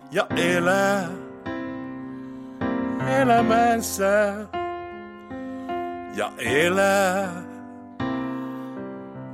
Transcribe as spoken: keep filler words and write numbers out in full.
ja elää elämänsä ja elää